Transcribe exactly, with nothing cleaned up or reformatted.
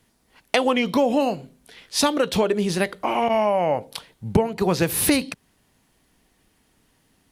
And when you go home, somebody told him, he's like, oh, Bonnke was a fake.